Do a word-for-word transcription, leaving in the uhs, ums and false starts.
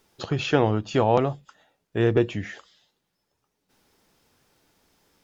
Autrichien dans le Tyrol et est battu.